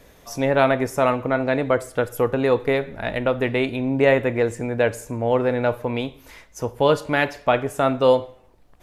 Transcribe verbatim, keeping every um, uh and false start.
స్నేహ రాణాకి ఇస్తారనుకున్నాను కానీ but that's totally okay. End of the day India అయితే గెలిచింది, that's more than enough for me. So first match పాకిస్తాన్తో